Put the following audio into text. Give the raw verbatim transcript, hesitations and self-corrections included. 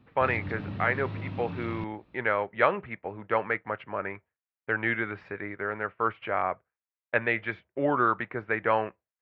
funny because I know people who, you know, young people who don't make much money. They're new to the city. They're in their first job, and they just order because they don't.